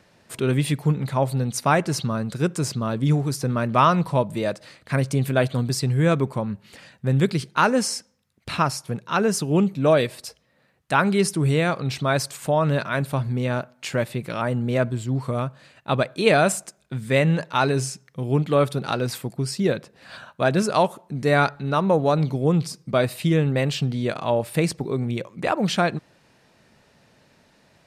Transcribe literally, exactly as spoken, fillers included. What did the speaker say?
Oder wie viele Kunden kaufen ein zweites Mal, ein drittes Mal? Wie hoch ist denn mein Warenkorbwert? Kann ich den vielleicht noch ein bisschen höher bekommen? Wenn wirklich alles passt, wenn alles rund läuft, dann gehst du her und schmeißt vorne einfach mehr Traffic rein, mehr Besucher. Aber erst, wenn alles rund läuft und alles fokussiert. Weil das ist auch der Number One Grund bei vielen Menschen, die auf Facebook irgendwie Werbung schalten.